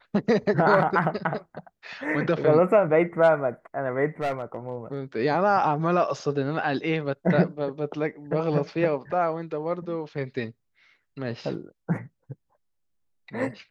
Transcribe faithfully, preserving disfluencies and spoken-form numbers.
وانت فهمت. خلاص، انا بقيت فاهمك، انا بقيت فاهمك عموما. فهمت يعني انا عمال اقصد ان انا قال ايه بت... ب- بتلك... بغلط فيها وبتاع، وانت برضو فهمتني. ماشي. ماشي.